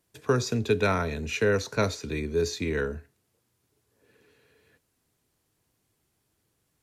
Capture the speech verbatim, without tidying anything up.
person to die in sheriff's custody this year.